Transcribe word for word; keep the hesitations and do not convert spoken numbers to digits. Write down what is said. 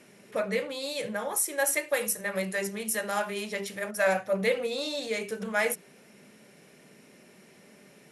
pandemia, não assim na sequência, né? Mas em dois mil e dezenove aí já tivemos a pandemia e tudo mais.